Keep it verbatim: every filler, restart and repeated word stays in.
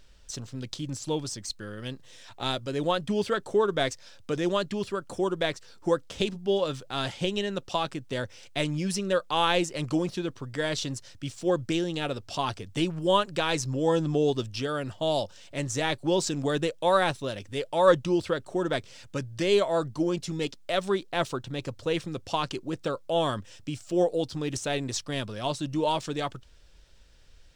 from the Keaton Slovis experiment, uh, but they want dual threat quarterbacks, but they want dual threat quarterbacks who are capable of uh, hanging in the pocket there and using their eyes and going through the progressions before bailing out of the pocket. They want guys more in the mold of Jaren Hall and Zach Wilson, where they are athletic, they are a dual threat quarterback, but they are going to make every effort to make a play from the pocket with their arm before ultimately deciding to scramble. They also do offer the opportunity